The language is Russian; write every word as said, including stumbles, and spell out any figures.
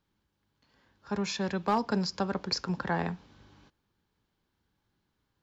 хорошая рыбалка на ставропольском крае